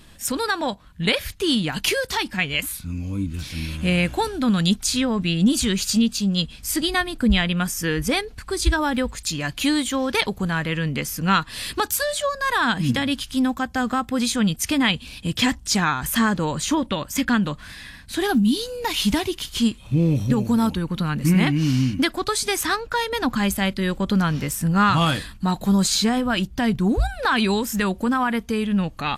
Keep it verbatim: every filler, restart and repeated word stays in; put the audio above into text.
その名もレフティ野球大会です。すごいですね。えー、今度の日曜日にじゅうしちにちに杉並区にあります善福寺川緑地野球場で行われるんですが、まあ、通常なら左利きの方がポジションにつけない、うん、キャッチャー、サード、ショート、セカンド、それがみんな左利きで行うということなんですね。で、今年でさんかいめの開催ということなんですが、はい、まあこの試合は一体どんな様子で行われているのか、